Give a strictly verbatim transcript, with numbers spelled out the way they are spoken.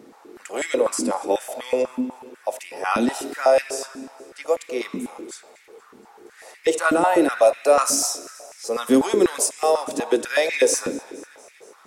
und rühmen uns der Hoffnung auf die Herrlichkeit, die Gott geben wird. Nicht allein aber das, sondern wir rühmen uns auch der Bedrängnisse,